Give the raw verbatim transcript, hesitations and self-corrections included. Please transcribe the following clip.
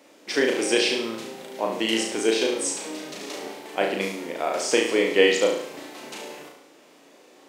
trade a position on these positions, I can uh, safely engage them.